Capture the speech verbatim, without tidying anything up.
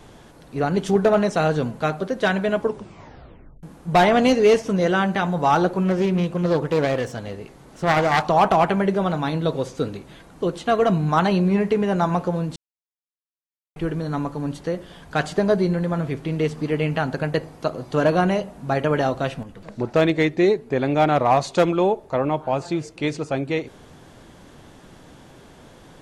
ఇవన్నీ చూడడం అనేది సహజం. కాకపోతే చనిపోయినప్పుడు భయం అనేది వేస్తుంది. ఎలా అంటే అమ్మ వాళ్ళకున్నది మీకున్నది ఒకటే వైరస్ అనేది. సో అది ఆ థాట్ ఆటోమేటిక్గా మన మైండ్లోకి వస్తుంది. వచ్చినా కూడా మన ఇమ్యూనిటీ మీద నమ్మకం ఉంచి మీద నమ్మకం ఉంచితే ఖచ్చితంగా దీని నుండి మనం ఫిఫ్టీన్ డేస్ పీరియడ్ ఏంటి అంతకంటే త్వరగానే బయటపడే అవకాశం ఉంటుంది. మొత్తానికైతే తెలంగాణ రాష్ట్రంలో కరోనా పాజిటివ్ కేసుల సంఖ్య